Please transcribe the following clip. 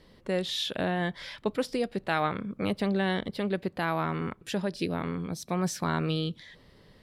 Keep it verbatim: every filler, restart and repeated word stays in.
Też e, po prostu ja pytałam. Ja ciągle, ciągle pytałam, przychodziłam z pomysłami.